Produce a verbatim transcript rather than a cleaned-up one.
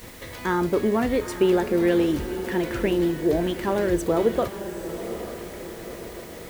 Um, but we wanted it to be like a really kind of creamy, warmy colour as well. We've got